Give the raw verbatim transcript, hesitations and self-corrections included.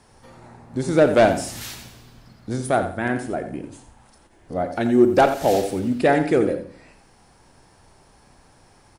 This is advanced. This is for advanced light beams, right? And you're that powerful, you can't kill them.